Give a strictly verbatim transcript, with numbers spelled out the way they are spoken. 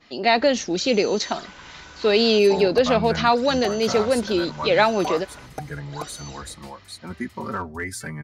应该更熟悉流程，所以有的时候他问的那些问题也让我觉得。